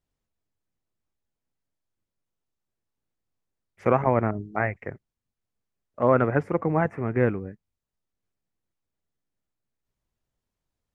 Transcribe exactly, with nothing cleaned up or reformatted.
بصراحة وانا معاك يعني. اه انا بحس رقم واحد في مجاله يعني.